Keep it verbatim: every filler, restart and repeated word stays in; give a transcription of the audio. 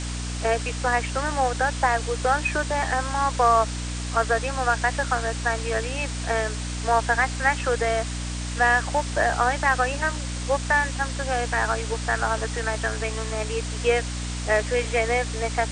بیست و هشتم مرداد برگزار شده، اما با آزادی موقت خانم اسفندیاری موافقت نشده و خب آقای بقایی هم گفتن، همونطور که آقای بقایی گفتن و حالا توی مجامع بین‌المللی دیگه توی ژنو نشست